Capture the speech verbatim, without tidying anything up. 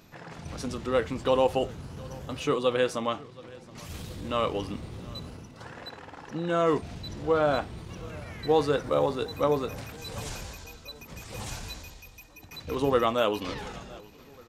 My sense of direction's god-awful. I'm sure it was over here somewhere. No, it wasn't. No! Where? Was it? Where was it? Where was it? It was all the way around there, wasn't it?